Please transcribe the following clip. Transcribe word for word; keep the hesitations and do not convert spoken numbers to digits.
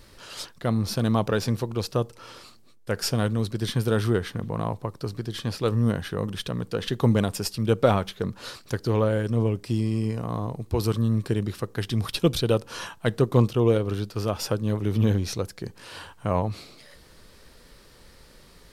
kam se nemá pricing fog dostat, tak se najednou zbytečně zdražuješ, nebo naopak to zbytečně slevňuješ. Jo? Když tam je to ještě kombinace s tím DPHčkem, tak tohle je jedno velké upozornění, který bych fakt každému chtěl předat, ať to kontroluje, protože to zásadně ovlivňuje výsledky. Jo?